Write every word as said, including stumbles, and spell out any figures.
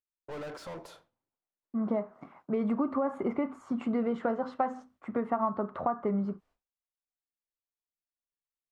relaxante. Ok. Mais du coup, toi, est-ce que si tu devais choisir, je sais pas si tu peux faire un top trois de tes musiques